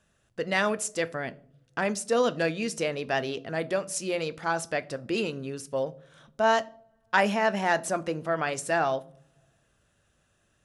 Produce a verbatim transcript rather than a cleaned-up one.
But now it's different. I'm still of no use to anybody, and I don't see any prospect of being useful, but I have had something for myself.